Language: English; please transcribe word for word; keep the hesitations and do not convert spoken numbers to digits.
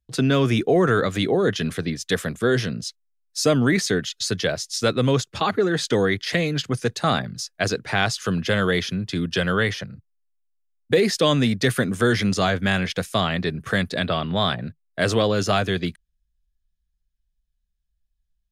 to know the order of the origin for these different versions. Some research suggests that the most popular story changed with the times as it passed from generation to generation. Based on the different versions I've managed to find in print and online, as well as either the